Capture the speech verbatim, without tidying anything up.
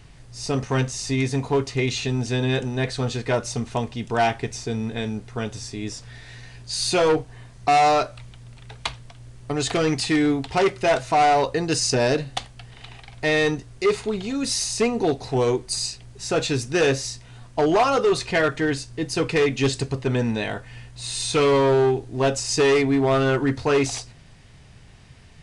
some parentheses and quotations in it, and the next one's just got some funky brackets and, and parentheses. So uh, I'm just going to pipe that file into sed, and if we use single quotes such as this, a lot of those characters, it's okay just to put them in there. So let's say we want to replace